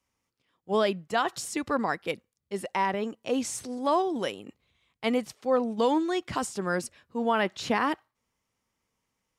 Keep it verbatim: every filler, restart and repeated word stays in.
Well, a Dutch supermarket is adding a slow lane, and it's for lonely customers who want to chat